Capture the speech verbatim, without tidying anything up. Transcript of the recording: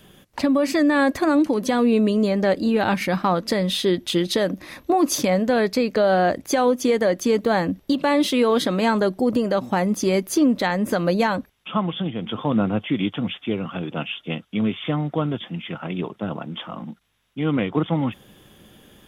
陈博士，那特朗普将于明年的一月二十号正式执政，目前的这个交接的阶段一般是有什么样的固定的环节，进展怎么样？川普胜选之后呢，他距离正式接任还有一段时间，因为相关的程序还有待完成。因为美国的总统